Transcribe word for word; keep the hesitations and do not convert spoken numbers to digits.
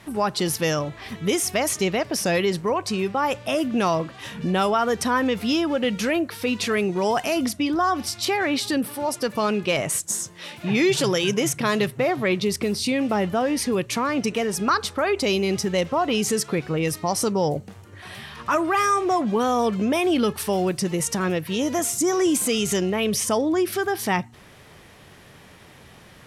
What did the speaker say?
Watchersville. This festive episode is brought to you by Eggnog. No other time of year would a drink featuring raw eggs be loved, cherished and forced upon guests. Usually, this kind of beverage is consumed by those who are trying to get as much protein into their bodies as quickly as possible. Around the world, many look forward to this time of year, the silly season, named solely for the fact